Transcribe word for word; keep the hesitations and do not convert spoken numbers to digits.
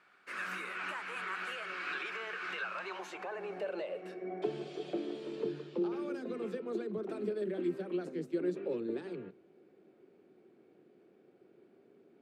Cadena cien. Líder de la radio musical en Internet. Ahora conocemos la importancia de realizar las gestiones online.